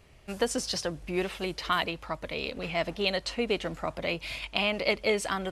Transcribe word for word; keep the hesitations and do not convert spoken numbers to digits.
This is just a beautifully tidy property. We have again a two bedroom property and it is under